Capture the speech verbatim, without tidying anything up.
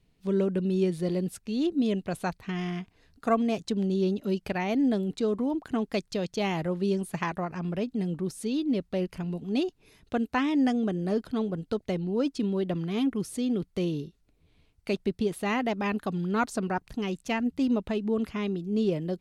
Volodymyr Zelensky មានប្រសាសន៍ថាក្រុមអ្នកជំនាញអ៊ុយក្រែននឹងចូលរួមក្នុងកិច្ចចរចារវាងសហរដ្ឋអាមេរិកនិងរុស្ស៊ីនាពេលខាងមុខនេះប៉ុន្តែនឹងមិននៅក្នុងបន្ទប់តែមួយជាមួយតំណាងរុស្ស៊ីនោះទេកិច្ចពិភាក្សាដែលបានកំណត់សម្រាប់ថ្ងៃច័ន្ទទី ម្ភៃបួន ខែមីនានៅ